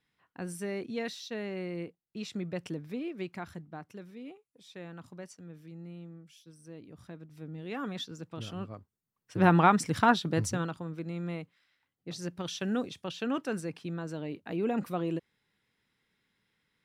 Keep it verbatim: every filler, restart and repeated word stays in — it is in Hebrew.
אז יש איש מבית לוי, ויקח את בת לוי, שאנחנו בעצם מבינים שזה יוכבד ומרים, יש איזה פרשנות, ואמרם, סליחה, שבעצם אנחנו מבינים, יש איזה פרשנות, יש פרשנות על זה, כי מה זה הרי, היו להם כבר ילדים,